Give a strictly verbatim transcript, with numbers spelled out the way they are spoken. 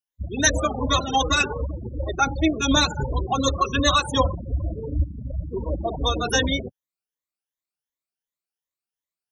L'inaction gouvernementale est un crime de masse contre notre génération, contre nos amis.